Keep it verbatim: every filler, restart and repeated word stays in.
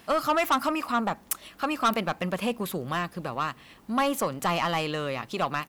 เออเขาไม่ฟังเขามีความแบบเขามีความเป็นแบบเป็นประเทศกูสูงมากคือแบบว่าไม่สนใจอะไรเลยอ่ะคิดออกไหม